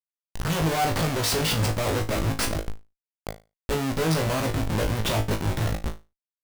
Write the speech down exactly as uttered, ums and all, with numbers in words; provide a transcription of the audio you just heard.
I have a lot of conversations about what that looks like. And there's a lot of people that reach out that look at it.